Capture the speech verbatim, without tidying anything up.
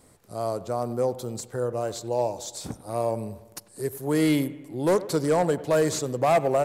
uh, John Milton's Paradise Lost. Um, if we look to the only place in the Bible